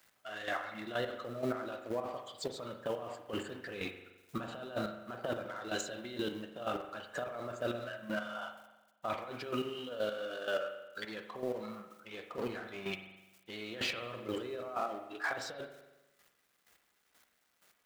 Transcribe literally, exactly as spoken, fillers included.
آه، يعني لا يكونون على توافق، خصوصا التوافق الفكري. مثلا مثلا على سبيل المثال قد ترى مثلا أن الرجل آه، يكون يكون يعني يشعر بالغيرة أو بالحسد